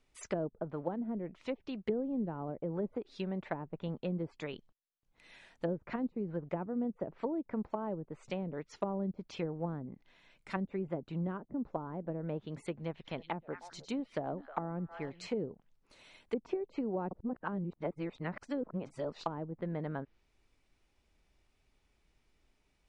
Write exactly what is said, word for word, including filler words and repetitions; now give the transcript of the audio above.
scope of the one hundred fifty billion dollars illicit human trafficking industry. Those countries with governments that fully comply with the standards fall into Tier one. Countries that do not comply but are making significant efforts to do so are on Tier two. The Tier two watch must comply with the minimum